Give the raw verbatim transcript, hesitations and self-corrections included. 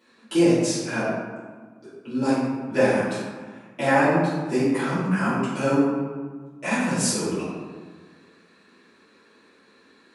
get uh, like that, and they come out oh, ever so long.